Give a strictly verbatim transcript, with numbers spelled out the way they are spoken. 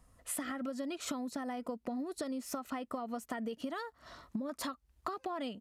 सार्वजनिक शौचालयको पहुँच अनि सफाइको अवस्था देखेर म छक्क परेँ।